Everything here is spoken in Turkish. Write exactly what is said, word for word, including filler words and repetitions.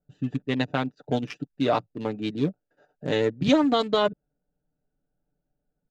Yüzüklerin Efendisi konuştuk diye aklıma geliyor. Eee, bir yandan da